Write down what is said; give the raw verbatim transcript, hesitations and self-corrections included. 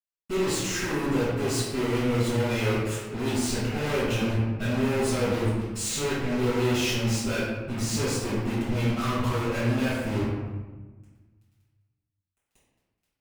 It is true that this building was only of recent origin and rose out of certain relations that existed between uncle and nephew.